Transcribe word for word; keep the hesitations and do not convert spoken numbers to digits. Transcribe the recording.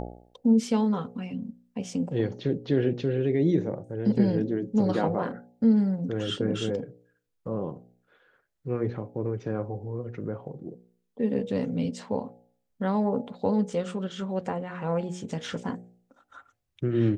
通宵呢，哎呀，太辛苦了。哎呦，就就是就是这个意思了，反正就是就是总加班。嗯，对对对，嗯，弄一场活动前前后后准备好多。对对对，没错。然后活动结束了之后，大家还要一起再吃饭。嗯。